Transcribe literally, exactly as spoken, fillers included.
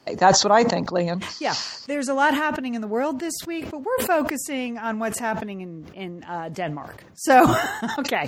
That's what I think, Lian. Yeah. There's a lot happening in the world this week, but we're focusing on what's happening in, in uh, Denmark. So, okay.